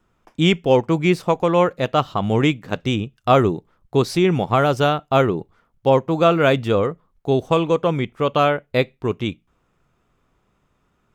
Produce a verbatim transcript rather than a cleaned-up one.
ই পৰ্তুগীজসকলৰ এটা সামৰিক ঘাটি আৰু কোচিৰ মহাৰাজা আৰু পৰ্তুগাল ৰাজ্যৰ কৌশলগত মিত্ৰতাৰ এক প্ৰতীক।